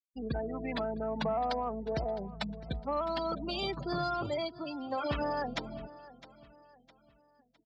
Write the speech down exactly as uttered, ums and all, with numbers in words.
Now you be my number one girl. Hold me so make me know.